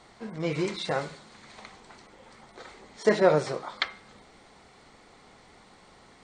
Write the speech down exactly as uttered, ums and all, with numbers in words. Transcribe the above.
מביא שם ספר הזוהר.